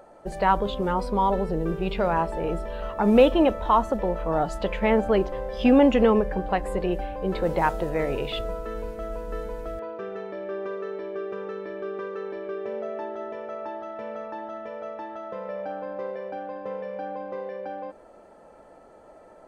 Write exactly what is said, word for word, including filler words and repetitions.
Established mouse models and in vitro assays are making it possible for us to translate human genomic complexity into adaptive variation.